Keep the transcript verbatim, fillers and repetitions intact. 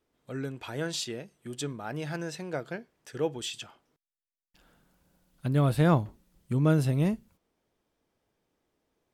얼른 바현 씨의 요즘 많이 하는 생각을 들어보시죠. 안녕하세요. 요만생의